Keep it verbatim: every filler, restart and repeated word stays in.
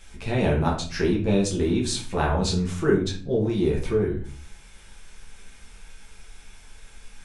The Keo nut tree bears leaves, flowers and fruit all the year through.